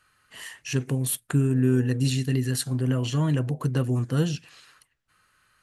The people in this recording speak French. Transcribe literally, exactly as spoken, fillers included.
Je pense que le- la digitalisation de l'argent, il a beaucoup d'avantages.